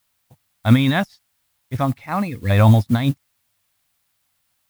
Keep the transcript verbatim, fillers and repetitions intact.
I mean, that's, if I'm counting it right, almost nineteen